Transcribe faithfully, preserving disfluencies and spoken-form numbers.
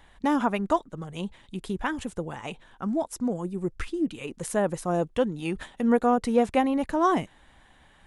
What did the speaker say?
Now, having got the money, you keep out of the way, and what's more, you repudiate the service I have done you in regard to Yevgeny Nikolaevich.